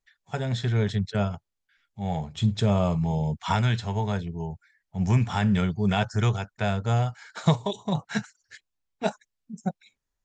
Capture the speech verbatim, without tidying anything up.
화장실을 진짜 어 진짜 뭐 반을 접어가지고 어, 문반 열고 나 들어갔다가